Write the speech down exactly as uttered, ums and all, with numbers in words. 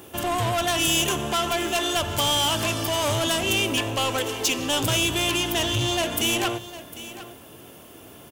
போல இருப்பவள் வெல்ல பாகை போல இனிப்பவள் சின்னமை வெடி மெல்ல தீரம்